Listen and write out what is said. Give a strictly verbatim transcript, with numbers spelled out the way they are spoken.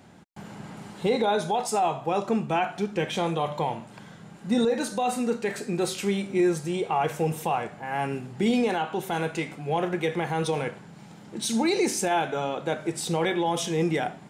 Hey guys, what's up? Welcome back to TechShan dot com. The latest buzz in the tech industry is the iPhone five, and being an Apple fanatic, wanted to get my hands on it. It's really sad uh, that it's not yet launched in India,